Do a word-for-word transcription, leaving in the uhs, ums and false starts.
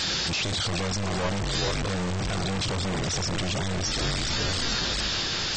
schlecht verweisen geworden. Ähm, dementsprechend ist das natürlich alles